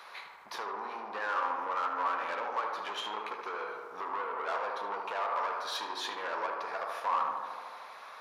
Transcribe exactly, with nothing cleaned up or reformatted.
to lean down when I'm running. I don't like to just look at the, the road. I like to look out. I like to see the scenery. I like to have fun.